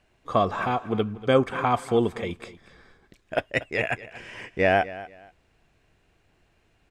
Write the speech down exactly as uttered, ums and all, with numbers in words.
called half, with about half full of cake. yeah, yeah. yeah.